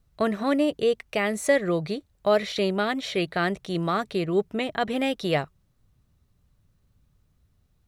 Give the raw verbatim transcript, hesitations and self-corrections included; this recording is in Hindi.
उन्होंने एक कैंसर रोगी और श्रीमान श्रीकांत की माँ के रूप में अभिनय किया।